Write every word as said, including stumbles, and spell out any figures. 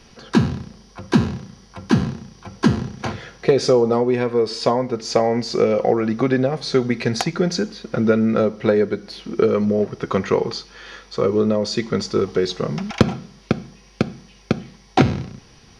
Okay, so now we have a sound that sounds uh, already good enough, so we can sequence it and then uh, play a bit uh, more with the controls. So I will now sequence the bass drum.